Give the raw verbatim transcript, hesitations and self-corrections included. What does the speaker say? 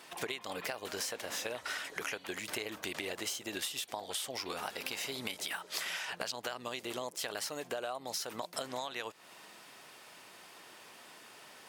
Dans le cadre de cette affaire, le club de l'U T L P B a décidé de suspendre son joueur avec effet immédiat. La gendarmerie des Landes tire la sonnette d'alarme en seulement un an. Les